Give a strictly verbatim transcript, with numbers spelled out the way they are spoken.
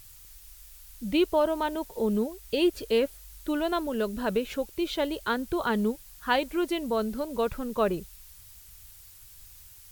দ্বিপরমাণুক অণু এইচএফ তুলনামূলকভাবে শক্তিশালী আন্তঃআণু হাইড্রোজেন বন্ধন গঠন করে।